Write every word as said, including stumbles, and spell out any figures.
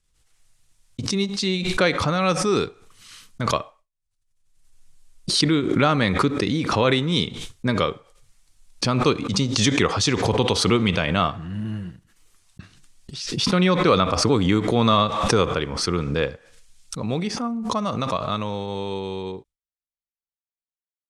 いちにちいっかい必ずなんか昼ラーメン食っていい代わりになんかちゃんといちにちじゅっキロ走ることとするみたいな、うん、人によってはなんかすごい有効な手だったりもするんで、茂木さんかな、なんかあのー